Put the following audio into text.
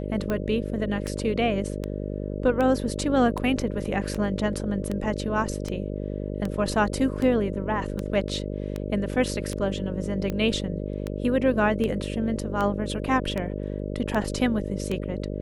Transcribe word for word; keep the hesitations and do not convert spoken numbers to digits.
and would be for the next two days, but Rose was too well acquainted with the excellent gentleman's impetuosity, and foresaw too clearly the wrath with which, in the first explosion of his indignation, he would regard the instrument of Oliver's recapture, to trust him with his secret,